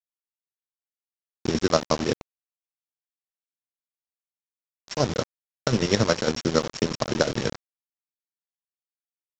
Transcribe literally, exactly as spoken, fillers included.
也是蛮方便。算了，那你应该还蛮喜欢吃这种清炒意大利面。